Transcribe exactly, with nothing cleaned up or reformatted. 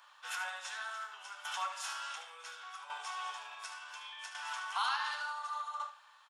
treasure with much more than gold. I love